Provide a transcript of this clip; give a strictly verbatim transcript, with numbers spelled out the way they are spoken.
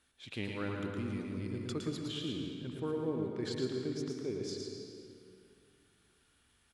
She came around obediently and took his machine, and for a moment they stood face to face.